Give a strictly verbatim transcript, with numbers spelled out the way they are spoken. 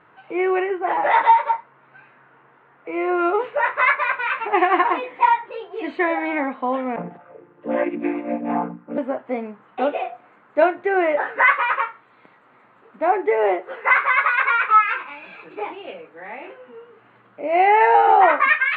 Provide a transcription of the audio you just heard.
Ew, what is that? Ew. She's showing me her whole room. What are you doing right now? What is that thing? Don't, don't do it. Don't do it. It's a pig, right? Ew.